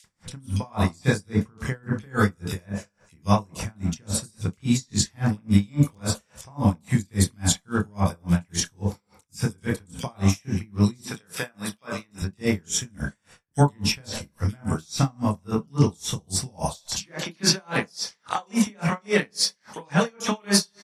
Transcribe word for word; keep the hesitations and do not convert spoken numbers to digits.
Tim's bodies as they prepare to bury the dead. The Uvalde County Justice of the Peace is handling the inquest following Tuesday's massacre at Robb Elementary School. Said the victims' bodies should be released to their families by the end of the day or sooner. Morgan Chesky remembers some of the little souls lost. Jackie Cazares, Alicia Ramirez, Rogelio Torres,